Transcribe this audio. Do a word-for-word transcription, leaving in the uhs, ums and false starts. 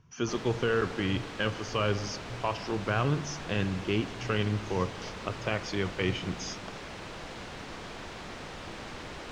Physical therapy emphasizes postural balance and gait training for ataxia patients.